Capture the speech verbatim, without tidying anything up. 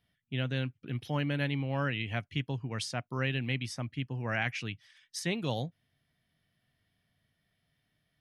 you know, the employment anymore. You have people who are separated, maybe some people who are actually single.